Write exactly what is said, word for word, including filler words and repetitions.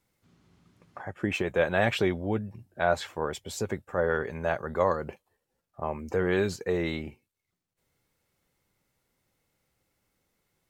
I appreciate that. And I actually would ask for a specific prayer in that regard. Um, there is a